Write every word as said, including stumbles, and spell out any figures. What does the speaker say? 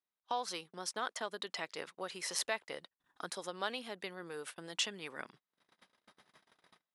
Halsey must not tell the detective what he suspected until the money had been removed from the chimney room.